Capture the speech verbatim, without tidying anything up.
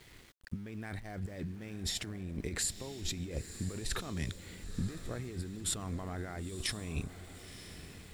may not have that mainstream exposure yet, but it's coming. This right here is a new song by my guy Yo Train.